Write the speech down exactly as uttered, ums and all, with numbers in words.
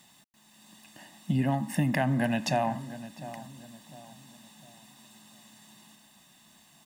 You don't think I'm gonna tell?